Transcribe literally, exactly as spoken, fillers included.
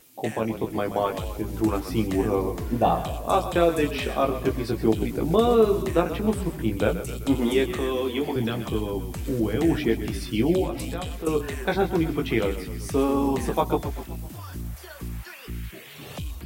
companii tot mai mari într-una singură. Da. Astea, deci, ar trebui să fie oprite. Mă, dar ce mă surprinde uh-huh. e că eu mă gândeam că U E-ul și R T C-ul așteaptă, ca așa spun după ceilalți, să, să facă